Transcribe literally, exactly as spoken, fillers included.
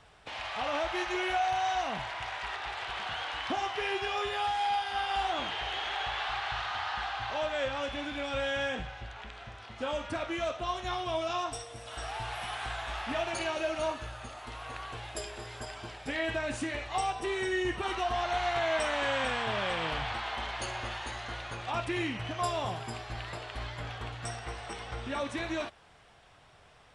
Hello, Happy New Year! Happy New Year! Okay, အားလုံးကျေးဇူးတင်ပါတယ်ကျွန်တော်ထပ်ပြီးတော့တောင်းချောင်းပါမလားရောက်နေမရသေးဘူးနော်ဒေသရှင်အာတီဖိတ်ခေါ်ပါလေအာတီ come on ယောက်ချင်းတယောက်